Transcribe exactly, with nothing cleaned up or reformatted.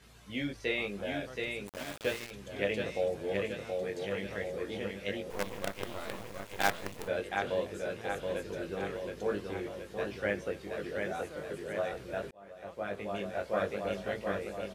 You saying that, you saying that, just getting the ball rolling, getting the ball with strength training, with even any form of exercise, actually develops, actually develops, actually resilience and fortitude that translates to every translates to every life. That's why, that's why I think, that's why I think strength training.